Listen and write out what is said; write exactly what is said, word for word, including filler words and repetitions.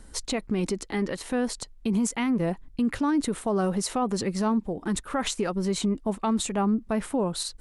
checkmated and at first, in his anger, inclined to follow his father's example and crush the opposition of Amsterdam by force.